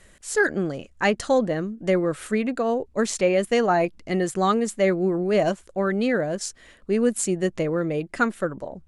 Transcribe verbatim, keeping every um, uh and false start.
Certainly, I told them they were free to go or stay as they liked, and as long as they were with or near us, we would see that they were made comfortable.